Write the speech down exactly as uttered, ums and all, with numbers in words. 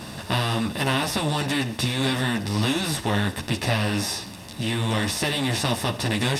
Um, and I also wondered, do you ever lose work because you are setting yourself up to negotiate